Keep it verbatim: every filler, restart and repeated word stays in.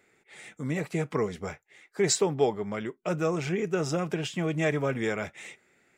У меня к тебе просьба. Христом Богом молю, одолжи до завтрашнего дня револьвера.